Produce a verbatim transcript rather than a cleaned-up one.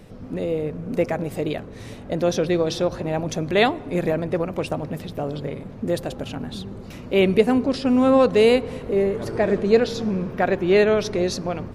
de, de carnicería. Entonces os digo, eso genera mucho empleo y realmente bueno, pues estamos necesitados de, de estas personas. Eh, empieza un curso nuevo de eh, carretilleros, carretilleros, que es bueno,